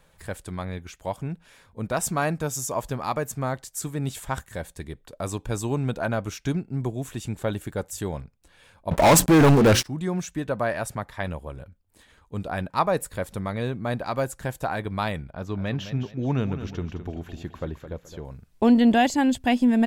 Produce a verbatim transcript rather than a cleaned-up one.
Fachkräftemangel gesprochen. Und das meint, dass es auf dem Arbeitsmarkt zu wenig Fachkräfte gibt, also Personen mit einer bestimmten beruflichen Qualifikation. Ob Ausbildung oder Studium spielt dabei erstmal keine Rolle. Und ein Arbeitskräftemangel meint Arbeitskräfte allgemein, also, also Menschen, Menschen ohne eine bestimmte berufliche Qualifikation. Und in Deutschland sprechen wir